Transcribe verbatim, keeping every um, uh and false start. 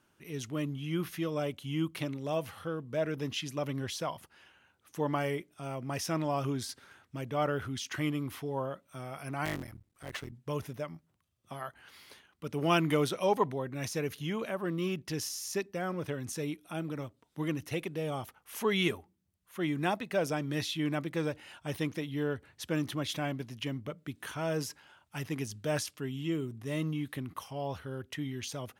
is when you feel like you can love her better than she's loving herself. For my uh, my son-in-law, who's my daughter, who's training for uh, an Ironman, actually both of them are, but the one goes overboard. And I said, if you ever need to sit down with her and say, I'm gonna, we're gonna take a day off for you, for you, not because I miss you, not because I, I think that you're spending too much time at the gym, but because I think it's best for you, then you can call her to yourself